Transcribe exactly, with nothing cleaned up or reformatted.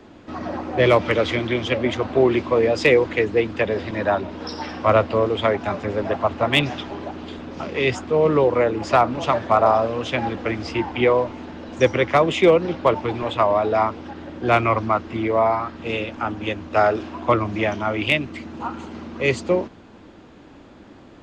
de la operación de un servicio público de aseo que es de interés general para todos los habitantes del departamento. Esto lo realizamos amparados en el principio de precaución, el cual pues nos avala la normativa eh, ambiental colombiana vigente. Esto